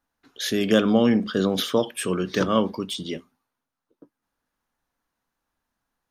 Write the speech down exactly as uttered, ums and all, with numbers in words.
C'est également une présence forte sur le terrain au quotidien.